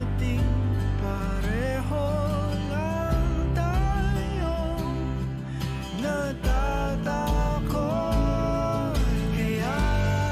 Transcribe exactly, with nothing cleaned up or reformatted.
Pareho lang tayong natatakot.